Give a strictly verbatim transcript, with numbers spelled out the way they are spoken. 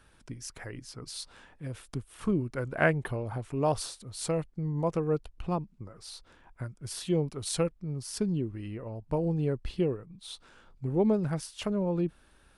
these cases if the foot and ankle have lost a certain moderate plumpness and assumed a certain sinewy or bony appearance. The woman has generally